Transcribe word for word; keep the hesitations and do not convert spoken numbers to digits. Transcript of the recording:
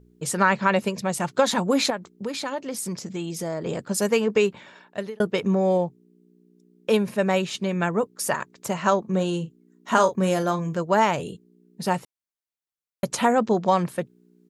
And I kind of think to myself, gosh, I wish I'd wish I'd listened to these earlier, because I think it'd be a little bit more information in my rucksack to help me help me along the way. Because I think a terrible one for